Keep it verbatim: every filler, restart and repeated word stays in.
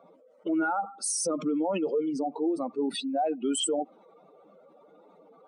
on a simplement une remise en cause un peu au final de ce en